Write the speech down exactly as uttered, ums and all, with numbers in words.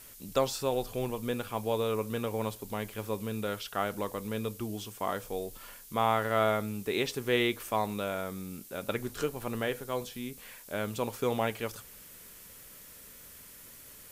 dan zal het gewoon wat minder gaan worden. Wat minder Runners op Minecraft, wat minder Skyblock, wat minder Dual Survival. Maar um, de eerste week van um, uh, dat ik weer terug ben van de meivakantie, um, zal nog veel Minecraft